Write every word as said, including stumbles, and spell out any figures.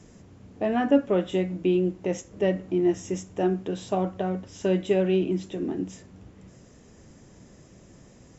Another project being tested in a system to sort out surgery instruments.